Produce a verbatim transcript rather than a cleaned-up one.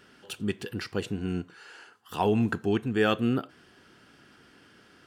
mit entsprechendem Raum geboten werden.